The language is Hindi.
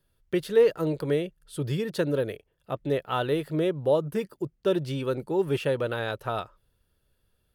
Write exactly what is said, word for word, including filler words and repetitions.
पिछले अंक में, सुधीर चंद्र ने, अपने आलेख में, बौद्धिक उत्तरजीवन को विषय बनाया था